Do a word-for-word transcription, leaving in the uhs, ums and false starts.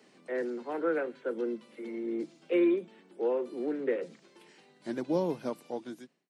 and one hundred seventy-eight were wounded. And the World Health Organization